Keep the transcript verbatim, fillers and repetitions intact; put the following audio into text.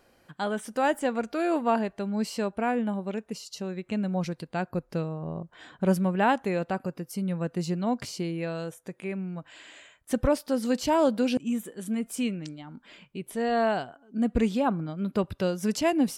Але ситуація вартує уваги, тому що правильно говорити, що чоловіки не можуть отак от о, розмовляти і отак от оцінювати жінок ще й о, з таким... Це просто звучало дуже із знеціненням. І це неприємно. Ну, тобто, звичайно,